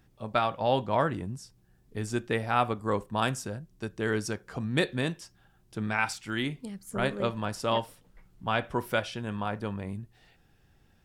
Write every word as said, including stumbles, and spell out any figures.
about all guardians is that they have a growth mindset, that there is a commitment to mastery, yeah, right, of myself, yep. my profession and my domain.